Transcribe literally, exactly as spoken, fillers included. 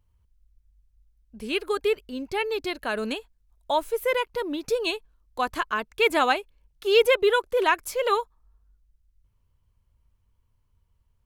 ধীরগতির ইন্টারনেটের কারণে অফিসের একটা মিটিংয়ে কথা আটকে যাওয়ায় কী যে বিরক্তি লাগছিল!